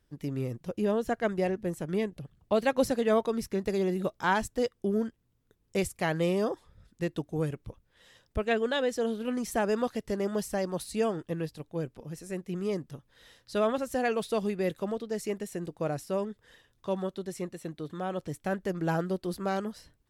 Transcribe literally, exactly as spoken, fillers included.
sentimiento y vamos a cambiar el pensamiento. Otra cosa que yo hago con mis clientes, que yo les digo, hazte un escaneo de tu cuerpo. Porque algunas veces nosotros ni sabemos que tenemos esa emoción en nuestro cuerpo, ese sentimiento. So, vamos a cerrar los ojos y ver cómo tú te sientes en tu corazón, cómo tú te sientes en tus manos. ¿Te están temblando tus manos?